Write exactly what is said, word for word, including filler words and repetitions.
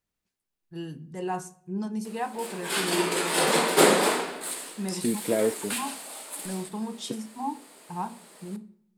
De las, no, ni siquiera puedo creer que me gustó, sí, claro, sí. Me gustó muchísimo. Ajá, ¿sí?